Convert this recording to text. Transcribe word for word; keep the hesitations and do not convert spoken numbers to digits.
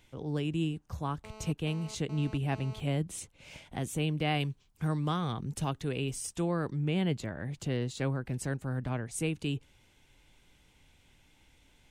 Lady clock ticking. Shouldn't you be having kids? That same day, her mom talked to a store manager to show her concern for her daughter's safety.